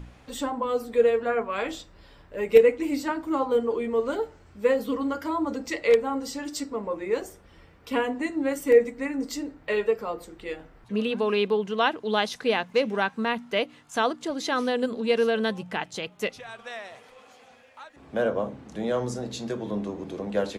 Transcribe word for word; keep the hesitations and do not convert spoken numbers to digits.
Düşen bazı görevler var. E, gerekli hijyen kurallarına uymalı ve zorunda kalmadıkça evden dışarı çıkmamalıyız. Kendin ve sevdiklerin için evde kal Türkiye. Milli voleybolcular Ulaş Kıyak ve Burak Mert de sağlık çalışanlarının uyarılarına dikkat çekti. Merhaba, dünyamızın içinde bulunduğu bu durum gerçekten